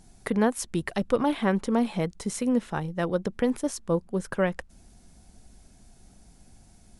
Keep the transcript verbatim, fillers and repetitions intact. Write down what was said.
could not speak, I put my hand to my head to signify that what the princess spoke was correct.